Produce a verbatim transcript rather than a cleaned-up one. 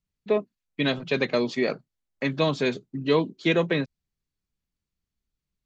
y una fecha de caducidad. Entonces, yo quiero pensar